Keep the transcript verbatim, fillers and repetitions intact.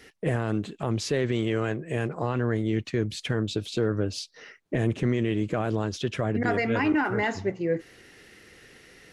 and um, saving you and, and honoring YouTube's terms of service and community guidelines to try to you know, be a they might not person. Mess with you if